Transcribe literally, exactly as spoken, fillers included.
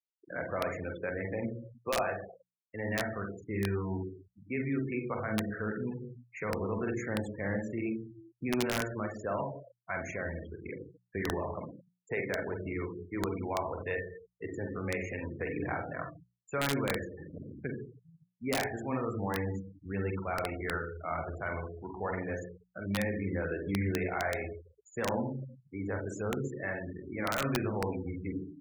and I probably shouldn't have said anything, but in an effort to give you a peek behind the curtain, show a little bit of transparency, humanize myself, I'm sharing this with you. So you're welcome. Take that with you. Do what you want with it. It's information that you have now. So anyways, yeah, just one of those mornings, really cloudy here uh, at the time of recording this. And many of you know that usually I film these episodes, and you know I don't do the whole YouTube